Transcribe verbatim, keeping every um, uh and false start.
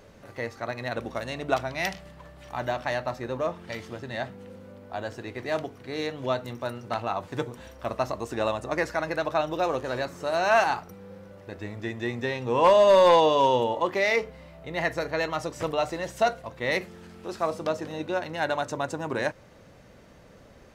Oke, sekarang ini ada bukanya. Ini belakangnya ada kayak tas gitu bro, kayak sebelah sini ya. Ada sedikit ya, mungkin buat nyimpen entahlah apa itu, kertas atau segala macam. Oke, sekarang kita bakalan buka bro. Kita lihat. Set. Kita jeng jeng jeng jeng. Oh, oke. Ini headset kalian masuk sebelah sini. Set. Oke. Terus kalau sebelah sini juga ini ada macam-macamnya bro ya.